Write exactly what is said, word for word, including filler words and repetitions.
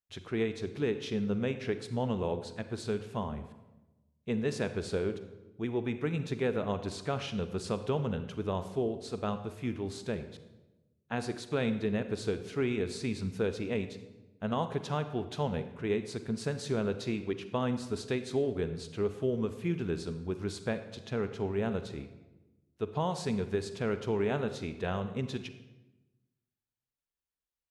To create a glitch in the Matrix Monologues Episode five. In this episode, we will be bringing together our discussion of the subdominant with our thoughts about the feudal state. As explained in Episode three of Season thirty-eight, an archetypal tonic creates a consensuality which binds the state's organs to a form of feudalism with respect to territoriality. The passing of this territoriality down into